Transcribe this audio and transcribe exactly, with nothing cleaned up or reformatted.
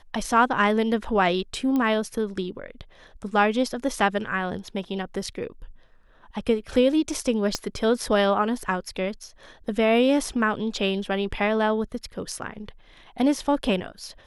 I saw the island of Hawaii two miles to the leeward, the largest of the seven islands making up this group. I could clearly distinguish the tilled soil on its outskirts, the various mountain chains running parallel with its coastline, and its volcanoes,